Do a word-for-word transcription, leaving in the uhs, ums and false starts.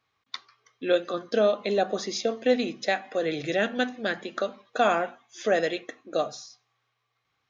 Lo encontró en la posición predicha por el gran matemático Carl Friedrich Gauss.